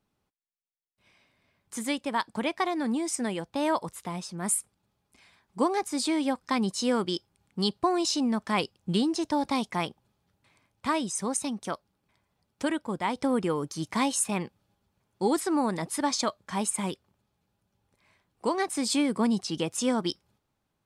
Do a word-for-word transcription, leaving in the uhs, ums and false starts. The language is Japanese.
続いてはこれからのニュースの予定をお伝えします。ごがつじゅうよっか日曜日、日本維新の会臨時党大会、タイ総選挙、トルコ大統領議会選、大相撲夏場所開催。ごがつじゅうごにち月曜日、